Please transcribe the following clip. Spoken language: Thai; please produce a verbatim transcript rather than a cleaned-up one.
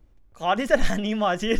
ขอที่สถานีหมอชิด